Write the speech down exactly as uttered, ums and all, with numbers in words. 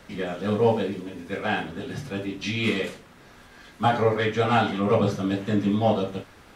l'Europa del Mediterraneo, delle strategie macro-regionali che l'Europa sta mettendo in moto